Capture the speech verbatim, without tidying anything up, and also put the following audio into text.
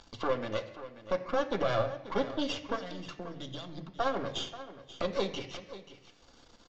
for a minute, the crocodile quickly sprang toward the young hippopotamus and ate it.